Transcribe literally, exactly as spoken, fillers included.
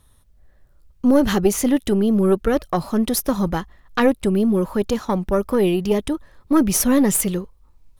মই ভাবিছিলোঁ তুমি মোৰ ওপৰত অসন্তুষ্ট হ'বা আৰু তুমি মোৰ সৈতে সম্পৰ্ক এৰি দিয়াটো মই বিচৰা নাছিলোঁ।